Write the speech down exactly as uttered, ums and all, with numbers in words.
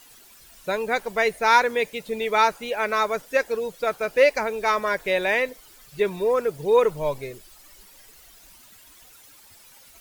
संघक बैसार में किछु निवासी अनावश्यक रूप सँ ततेक हंगामा कयलनि जे मोन घोर भऽ गेल।